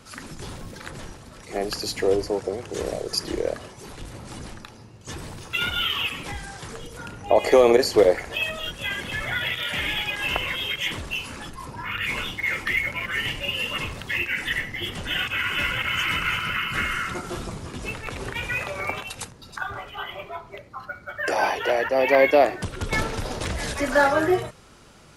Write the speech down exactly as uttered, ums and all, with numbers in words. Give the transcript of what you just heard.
Can I just destroy this whole thing? Yeah, let's do that. I'll kill him this way. Die, die, die, die, die. Did that one do?